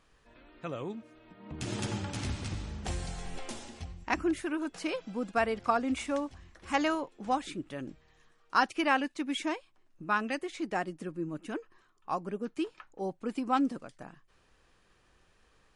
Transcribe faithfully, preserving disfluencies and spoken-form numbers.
Hello. এখন শুরু হচ্ছে বুধবারের কলিন শো হ্যালো ওয়াশিংটন। আজকের আলোচ্য বিষয় বাংলাদেশের দারিদ্র্য বিমোচন, অগ্রগতি ও প্রতিবন্ধকতা।